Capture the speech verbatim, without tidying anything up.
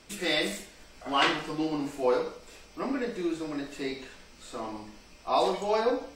pan lined with aluminum foil. What I'm going to do is I'm going to take some olive oil,